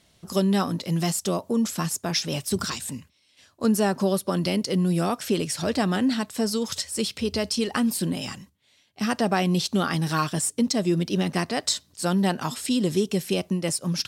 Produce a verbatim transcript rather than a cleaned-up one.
Gründer und Investor unfassbar schwer zu greifen. Unser Korrespondent in New York, Felix Holtermann, hat versucht, sich Peter Thiel anzunähern. Er hat dabei nicht nur ein rares Interview mit ihm ergattert, sondern auch viele Weggefährten des umstrittenen